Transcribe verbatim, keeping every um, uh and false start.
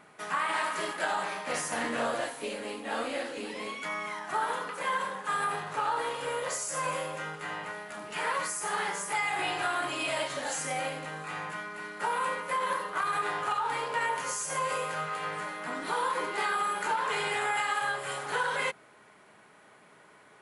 I have to go, yes I know the feeling, know you're leaving. Calm down, I'm calling you to say, capsized, staring on the edge of the sea. Calm down, I'm calling back to say, I'm home now, I'm coming around, coming.